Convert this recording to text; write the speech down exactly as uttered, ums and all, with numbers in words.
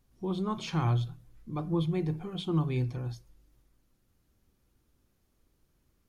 Was not charged, but was made a person of interest.